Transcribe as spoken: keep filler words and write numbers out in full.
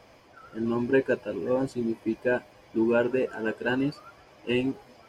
El nombre catalán significa "lugar de alacranes" en